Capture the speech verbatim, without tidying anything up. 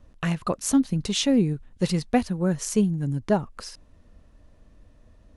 I have got something to show you that is better worth seeing than the ducks.